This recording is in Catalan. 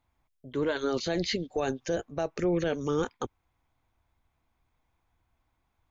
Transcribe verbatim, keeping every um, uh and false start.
Durant els anys cinquanta va programar amb